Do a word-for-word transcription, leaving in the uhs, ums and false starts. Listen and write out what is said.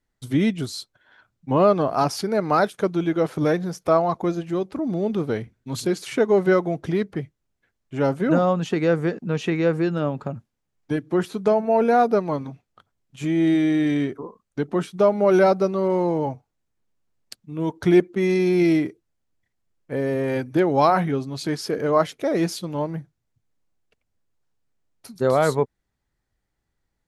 vídeos, mano, a cinemática do League of Legends tá uma coisa de outro mundo, velho. Não sei se tu chegou a ver algum clipe. Já viu? Não, não cheguei a ver, não cheguei a ver não, cara. Depois tu dá uma olhada, mano. De. Depois tu dá uma olhada no, no clipe é, The Warriors. Não sei se. Eu acho que é esse o nome. Tu- Deu, ah, eu tu- vou,